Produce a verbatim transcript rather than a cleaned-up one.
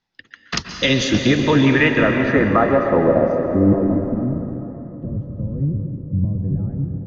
En su tiempo libre traduce varias obras.